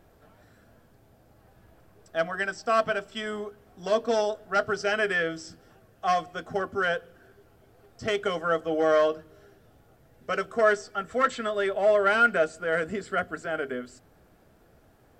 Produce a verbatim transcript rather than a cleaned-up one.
And we're going to stop at a few local representatives of the corporate takeover of the world. But of course, unfortunately, all around us, there are these representatives.